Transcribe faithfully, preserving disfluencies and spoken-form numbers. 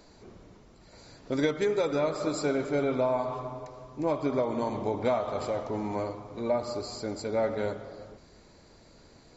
Pentru că pilda de astăzi se referă la, nu atât la un om bogat, așa cum lasă să se înțeleagă